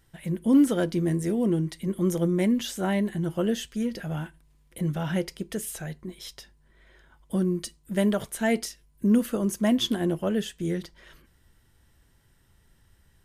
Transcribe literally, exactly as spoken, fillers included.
in unserer Dimension und in unserem Menschsein eine Rolle spielt, aber in Wahrheit gibt es Zeit nicht. Und wenn doch Zeit nur für uns Menschen eine Rolle spielt,